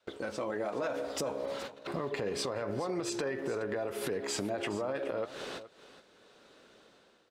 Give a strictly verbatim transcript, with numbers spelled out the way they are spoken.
That's all we got left. So, okay, so I have one mistake that I've got to fix, and that's right up.